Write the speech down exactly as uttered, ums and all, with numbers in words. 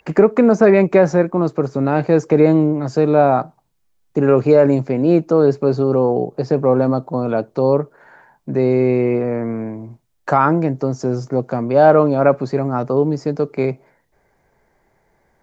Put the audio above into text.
que creo que no sabían qué hacer con los personajes, querían hacer la trilogía del infinito, después hubo ese problema con el actor de um, Kang, entonces lo cambiaron y ahora pusieron a Doom y siento que